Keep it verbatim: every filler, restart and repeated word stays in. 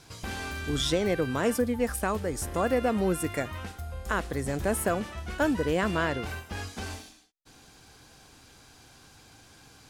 o gênero mais universal da história da música. A apresentação, André Amaro.